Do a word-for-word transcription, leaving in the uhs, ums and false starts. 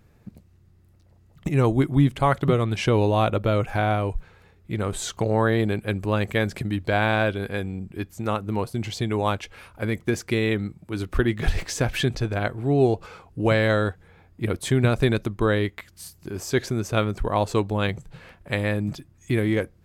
you know, we, we've talked about on the show a lot about how, you know, scoring and, and blank ends can be bad and, and it's not the most interesting to watch. I think this game was a pretty good exception to that rule where, you know, two nothing at the break, the sixth and the seventh were also blanked. And, you know, you got